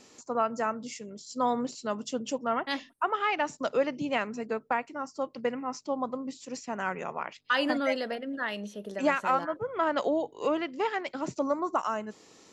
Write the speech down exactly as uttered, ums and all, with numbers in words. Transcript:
hastalanacağını düşünmüşsün, olmuşsun, bu çok, çok normal. Heh. Ama hayır, aslında öyle değil yani. Mesela Gökberk'in hasta olup da benim hasta olmadığım bir sürü senaryo var. Aynen hani, öyle, benim de aynı şekilde ya mesela. Ya anladın mı? Hani o öyle ve hani hastalığımız da aynı